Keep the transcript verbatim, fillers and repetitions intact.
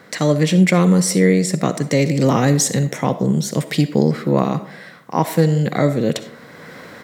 television drama series about the daily lives and problems of people who are often over it.